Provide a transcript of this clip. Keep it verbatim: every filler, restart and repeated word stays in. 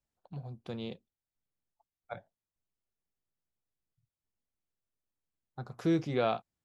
もう本当に、はい、なんか空気が